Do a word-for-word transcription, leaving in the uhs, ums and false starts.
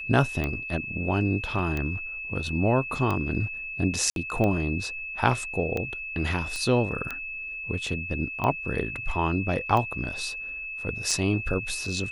Nothing at one time was more common than to see coins half gold and half silver, which had been operated upon by alchemists for the same purposes of